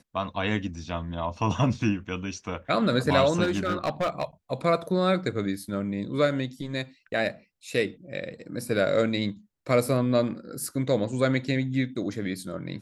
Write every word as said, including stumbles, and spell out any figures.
ben Ay'a gideceğim ya falan deyip ya da işte Tamam da mesela Mars'a onları şu an gidip apa- a- aparat kullanarak da yapabilirsin örneğin. Uzay mekiğine yani şey e, mesela örneğin parasal anlamdan sıkıntı olmaz. Uzay mekiğine girip de uçabilirsin örneğin.